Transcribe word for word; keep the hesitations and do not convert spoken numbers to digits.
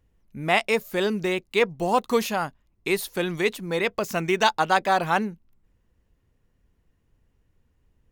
ਮੈਂ ਇਹ ਫ਼ਿਲਮ ਦੇਖ ਕੇ ਬਹੁਤ ਖੁਸ਼ ਹਾਂ। ਇਸ ਫ਼ਿਲਮ ਵਿੱਚ ਮੇਰੇ ਪਸੰਦੀਦਾ ਅਦਾਕਾਰ ਹਨ।